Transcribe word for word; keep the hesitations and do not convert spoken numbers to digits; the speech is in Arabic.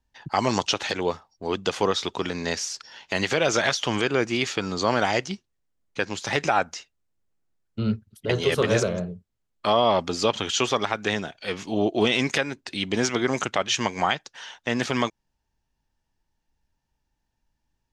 عمل ماتشات حلوة وادى فرص لكل الناس. يعني فرقة زي استون فيلا دي في النظام العادي كانت مستحيل تعدي. امم مستحيل يعني توصل هنا بالنسبة، يعني. اه بالظبط، ما كانتش توصل لحد هنا، و- وان كانت بنسبة كبيرة ممكن ما تعديش المجموعات، لان في